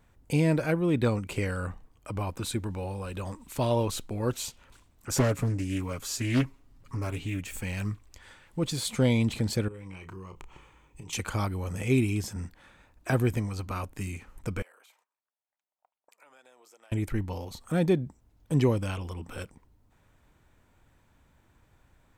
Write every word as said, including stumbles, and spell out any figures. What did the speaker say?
And I really don't care about the Super Bowl. I don't follow sports aside from the U F C. I'm not a huge fan, which is strange considering I grew up in Chicago in the eighties and everything was about the, the Bears. And then it was the ninety-three Bulls. And I did enjoy that a little bit.